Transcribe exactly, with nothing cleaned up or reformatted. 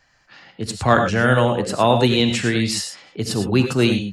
It's part journal. It's all the entries. It's a weekly